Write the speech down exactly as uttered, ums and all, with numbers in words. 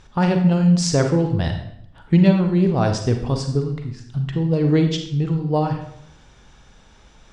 I have known several men who never realized their possibilities until they reached middle life.